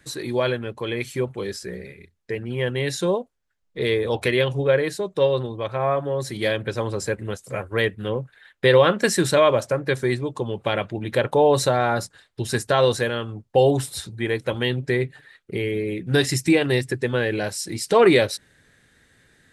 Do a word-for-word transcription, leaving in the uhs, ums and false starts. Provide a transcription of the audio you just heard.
Pues, igual en el colegio, pues eh, tenían eso eh, o querían jugar eso, todos nos bajábamos y ya empezamos a hacer nuestra red, ¿no? Pero antes se usaba bastante Facebook como para publicar cosas, tus estados eran posts directamente, eh, no existían este tema de las historias.